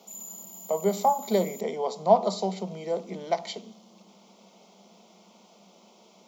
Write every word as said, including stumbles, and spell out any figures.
But we found clearly that it was not a social media election.